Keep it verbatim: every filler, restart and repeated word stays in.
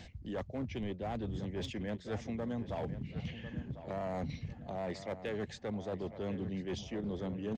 e a continuidade dos investimentos é fundamental. A, a estratégia que estamos adotando de investir nos ambientes